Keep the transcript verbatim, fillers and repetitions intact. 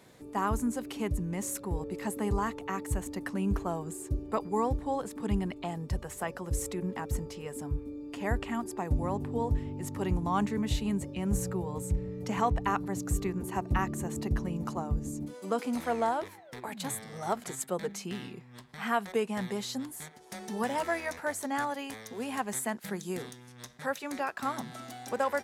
Thousands of kids miss school because they lack access to clean clothes. But Whirlpool is putting an end to the cycle of student absenteeism. Care Counts by Whirlpool is putting laundry machines in schools to help at-risk students have access to clean clothes. Looking for love? Or just love to spill the tea? Have big ambitions? Whatever your personality, we have a scent for you. Perfume dot com. With over